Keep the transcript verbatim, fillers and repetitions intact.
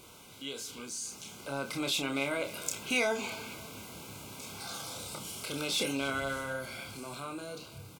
Yes, please. Uh, Commissioner Merritt? Here. Commissioner Mohammed?